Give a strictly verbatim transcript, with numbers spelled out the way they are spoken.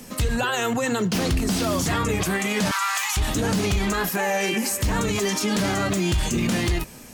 You're lying when I'm drinking, so tell me pretty lies, look me in my face, tell me that you love me, even if